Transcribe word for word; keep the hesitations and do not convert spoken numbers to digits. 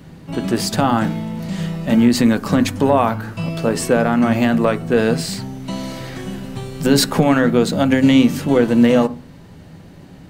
At this time, and using a clinch block, I'll place that on my hand like this. This corner goes underneath where the nail